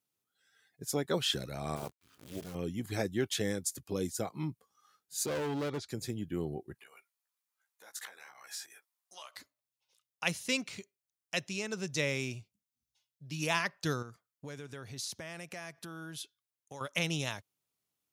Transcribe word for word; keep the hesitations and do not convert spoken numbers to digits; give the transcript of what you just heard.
It's like, oh, shut up. You know, you've had your chance to play something, so let us continue doing what we're doing. That's kind of how I see it. Look, I think at the end of the day, the actor, whether they're Hispanic actors or any actor,